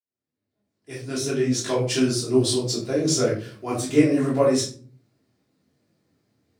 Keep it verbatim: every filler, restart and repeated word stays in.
ethnicities, cultures, and all sorts of things. So once again, everybody's